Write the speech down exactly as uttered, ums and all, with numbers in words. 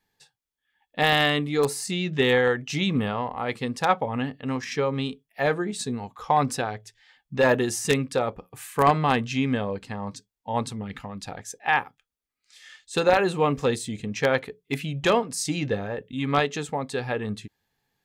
and you'll see there Gmail. I can tap on it and it'll show me every single contact that is synced up from my Gmail account onto my Contacts app. So that is one place you can check. If you don't see that, you might just want to head into